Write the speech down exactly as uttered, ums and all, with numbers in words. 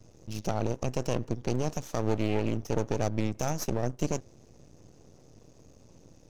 digitale è da tempo impegnata a favorire l'interoperabilità semantica